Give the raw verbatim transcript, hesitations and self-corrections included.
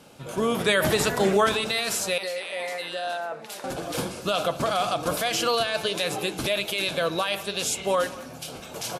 Prove their physical worthiness and, and uh, look, a, a professional athlete that's de dedicated their life to this sport